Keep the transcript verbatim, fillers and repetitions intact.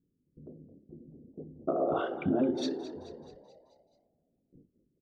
Ah, nice.